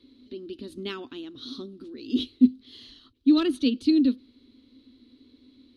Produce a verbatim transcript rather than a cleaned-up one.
because now I am hungry. You want to stay tuned to